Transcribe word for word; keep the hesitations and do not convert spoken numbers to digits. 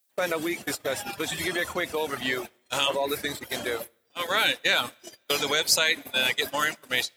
spend a week discussing this. Let's just give you a quick overview um, of all the things you can do. All right, yeah. Go to the website and uh, get more information.